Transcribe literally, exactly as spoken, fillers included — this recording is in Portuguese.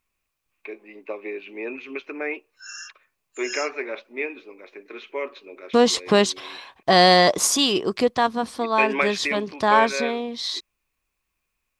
um bocadinho talvez menos, mas também estou em casa, gasto menos, não gasto em transportes, não gasto Pois, pois. em... Ah, sim, o que eu estava a E falar tenho mais das tempo para... vantagens.